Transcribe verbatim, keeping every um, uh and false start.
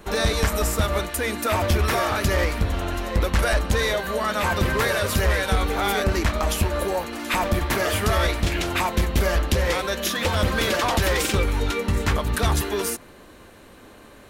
Today is the seventeenth of July, the birthday of one of the greatest friends I've had. Happy birthday, right. Happy birthday, an achievement made officer of gospels.